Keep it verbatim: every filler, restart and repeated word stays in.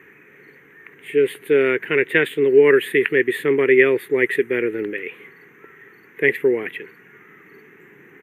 Just uh, kind of testing the water, see if maybe somebody else likes it better than me. Thanks for watching.